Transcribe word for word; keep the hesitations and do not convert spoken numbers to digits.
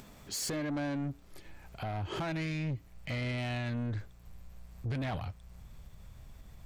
cinnamon, uh, honey, and vanilla.